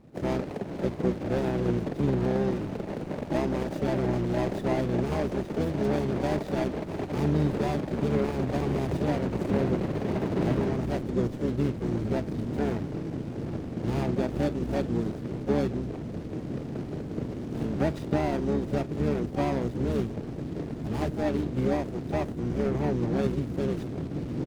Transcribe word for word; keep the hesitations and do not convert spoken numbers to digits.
I put down in the keyhole, all my shadow on the outside, and now it's just further away on the backside. I need that to get around down my shadow further. I don't want to have to go too deep in the depth of the form. Now I've got head and head with Boyden. And Rex Star moves up here and follows me. And I thought he'd be awful tough from here home the way he finished